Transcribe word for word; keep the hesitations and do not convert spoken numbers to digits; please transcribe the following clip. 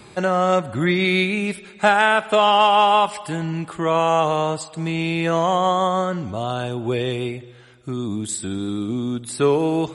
and of grief hath often crossed me on my way, who soothed so